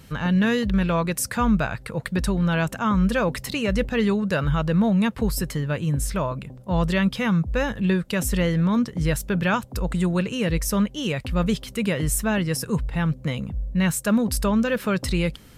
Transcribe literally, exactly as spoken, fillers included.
är nöjd med lagets comeback och betonar att andra och tredje perioden hade många positiva inslag. Adrian Kempe, Lucas Raymond, Jesper Bratt och Joel Eriksson Ek var viktiga i Sveriges upphämtning. Nästa motståndare för tre